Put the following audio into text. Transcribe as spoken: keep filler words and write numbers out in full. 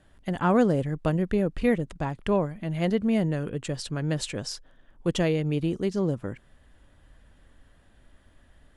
An hour later, Bunderby appeared at the back door and handed me a note addressed to my mistress, which I immediately delivered.